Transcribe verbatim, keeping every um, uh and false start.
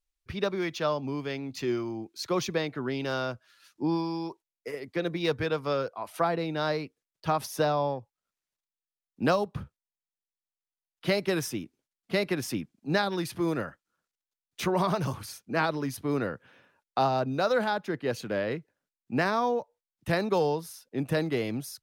P W H L moving to Scotiabank Arena. Ooh, it's going to be a bit of a, a Friday night, tough sell. Nope. Can't get a seat. Can't get a seat. Natalie Spooner. Toronto's Natalie Spooner. Uh, another hat trick yesterday. Now ten goals in ten games.